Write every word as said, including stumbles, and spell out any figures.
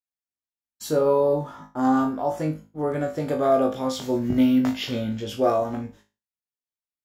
So um, I'll think we're gonna think about a possible name change as well, and I'm